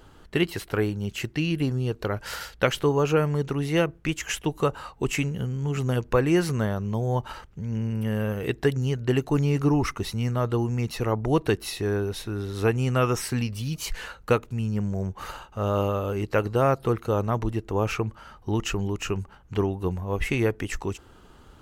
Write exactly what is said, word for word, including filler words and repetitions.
Третье строение четыре метра. Так что, уважаемые друзья, печка штука очень нужная, полезная, но это не, далеко не игрушка. С ней надо уметь работать, за ней надо следить как минимум, и тогда только она будет вашим лучшим-лучшим другом. А вообще я печку очень